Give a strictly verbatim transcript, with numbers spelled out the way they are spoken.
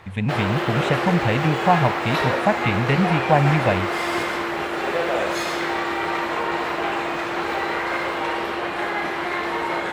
vĩnh viễn cũng sẽ không thể đưa khoa học kỹ thuật phát triển đến vi quan như vậy.